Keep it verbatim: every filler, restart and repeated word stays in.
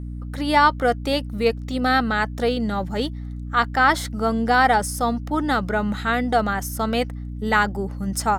प्रक्रिया प्रत्येक व्यक्तिमा मात्रै नभई आकाशगङ्गा र सम्पूर्ण ब्रह्माण्डमा समेत लागु हुन्छ।